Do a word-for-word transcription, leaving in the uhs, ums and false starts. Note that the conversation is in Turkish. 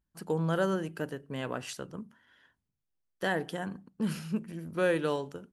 Artık onlara da dikkat etmeye başladım. Derken böyle oldu.